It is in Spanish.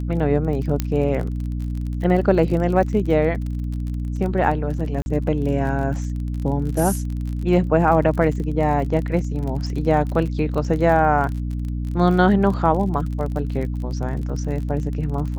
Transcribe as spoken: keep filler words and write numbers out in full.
mi novio me dijo que en el colegio, en el bachiller, siempre algo de esa clase de peleas tontas. Y después ahora parece que ya, ya crecimos y ya cualquier cosa, ya no nos enojamos más por cualquier cosa. Entonces parece que es más